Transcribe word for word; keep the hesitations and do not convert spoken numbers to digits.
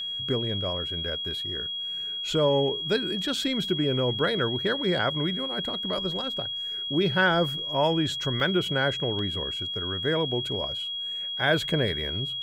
billion dollars in debt this year. So th- it just seems to be a no-brainer. Here we have, and we you and I talked about this last time, we have all these tremendous national resources that are available to us as Canadians.